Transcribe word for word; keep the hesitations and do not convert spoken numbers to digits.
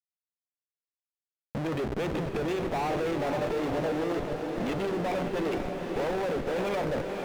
உங்களுடைய பேச்சும் சரி, பார்வை, நடத்தை, உணவு எது இருந்தாலும் சரி, ஒவ்வொரு செயலும் அந்த